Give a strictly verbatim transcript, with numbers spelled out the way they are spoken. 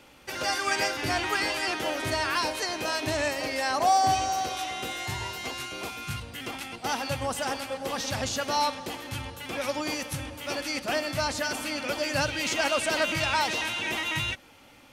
اهلا وسهلا بمرشح الشباب بعضويه بلديه عين الباشا السيد عدي الهربيشي، اهلا وسهلا فيه. عاش